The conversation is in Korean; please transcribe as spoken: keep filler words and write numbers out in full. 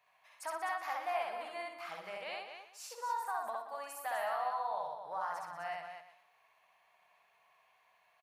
정답 달래. 우리는 달래를 심어서 먹고 있어요. 와, 정말